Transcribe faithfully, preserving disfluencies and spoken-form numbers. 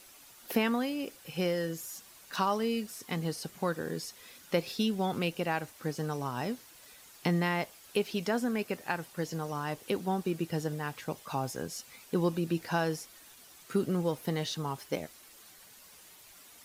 family, his colleagues, and his supporters that he won't make it out of prison alive, and that if he doesn't make it out of prison alive, it won't be because of natural causes. It will be because Putin will finish him off there.